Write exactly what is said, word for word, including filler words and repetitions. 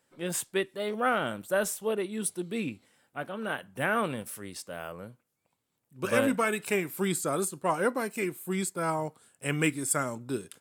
and spit they rhymes. That's what it used to be. Like, I'm not down in freestyling. But, but everybody can't freestyle. This is the problem. Everybody can't freestyle and make it sound good.